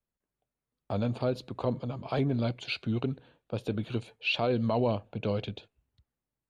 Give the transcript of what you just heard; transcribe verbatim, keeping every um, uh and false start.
Andernfalls bekommt man am eigenen Leib zu spüren, was der Begriff Schallmauer bedeutet.